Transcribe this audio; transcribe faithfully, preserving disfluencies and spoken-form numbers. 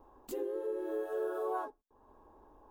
Do